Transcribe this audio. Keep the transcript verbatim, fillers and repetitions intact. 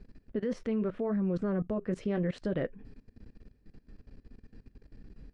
But this thing before him was not a book as he understood it.